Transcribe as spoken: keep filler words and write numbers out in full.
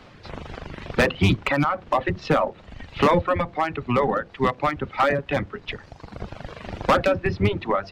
that heat cannot of itself flow from a point of lower to a point of higher temperature. What does this mean to us